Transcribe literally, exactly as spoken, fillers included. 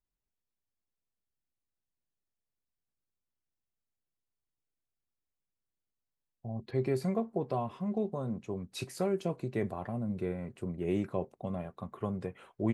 어, 되게 생각보다 한국은 좀 직설적이게 말하는 게 좀 예의가 없거나 약간 그런데